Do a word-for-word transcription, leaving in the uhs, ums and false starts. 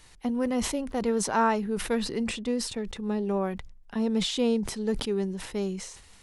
And when I think that it was I who first introduced her to my lord, I am ashamed to look you in the face.